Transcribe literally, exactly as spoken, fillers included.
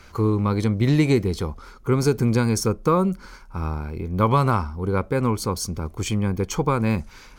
그 음악이 좀 밀리게 되죠. 그러면서 등장했었던 아, 이 너바나 우리가 빼놓을 수 없습니다. 구십 년대 초반에